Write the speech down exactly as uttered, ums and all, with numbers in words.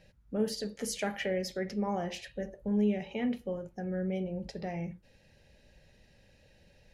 Most of the structures were demolished, with only a handful of them remaining today.